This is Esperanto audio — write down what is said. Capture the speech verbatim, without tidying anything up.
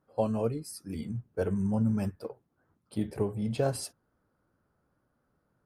honoris lin per monumento, kiu troviĝas